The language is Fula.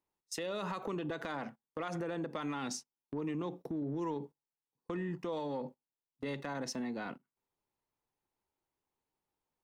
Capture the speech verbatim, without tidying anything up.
C E hakkunde Dakar place de l'indépendance woni nokku wuro hollitowo deytare Sénégal.